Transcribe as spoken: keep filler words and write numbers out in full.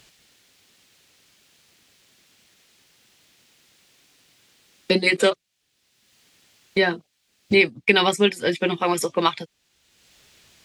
Benito. Ja. Ne, genau, was wolltest also, ich wollte noch fragen, was du auch gemacht hast.